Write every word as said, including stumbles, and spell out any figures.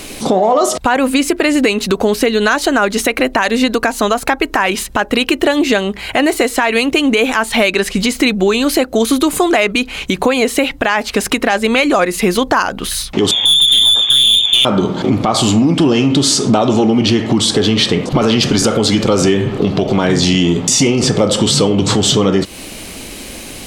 escolas. Para o vice-presidente do Conselho Nacional de Secretários de Educação das Capitais, Patrick Tranjan, é necessário entender as regras que distribuem os recursos do Fundeb e conhecer práticas que trazem melhores resultados. Eu em passos muito lentos, dado o volume de recursos que a gente tem. Mas a gente precisa conseguir trazer um pouco mais de ciência para a discussão do que funciona dentro